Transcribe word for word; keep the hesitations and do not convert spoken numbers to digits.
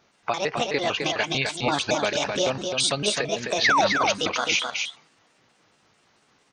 Parece que los mecanismos de variación son diferentes en ambos tipos.